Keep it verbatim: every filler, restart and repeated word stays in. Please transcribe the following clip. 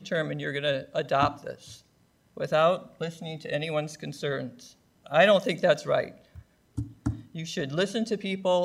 determined you're going to adopt this without listening to anyone's concerns. I don't think that's right. You should listen to people